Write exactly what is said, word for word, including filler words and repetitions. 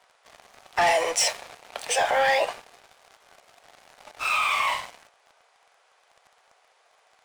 And is that right?